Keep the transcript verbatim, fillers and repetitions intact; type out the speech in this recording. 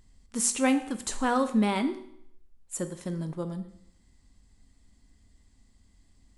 "The strength of twelve men?" said the Finland woman.